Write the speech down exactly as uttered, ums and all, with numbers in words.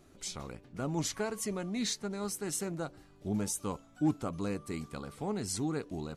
Pšale, da muškarcima ništa ne ostaje sem da umjesto u tablete i telefone zure u